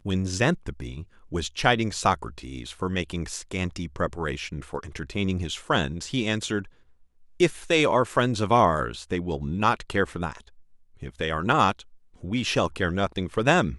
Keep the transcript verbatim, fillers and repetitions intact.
when Xanthippe was chiding Socrates for making scanty preparation for entertaining his friends, he answered, "If they are friends of ours, they will not care for that. If they are not, we shall care nothing for them.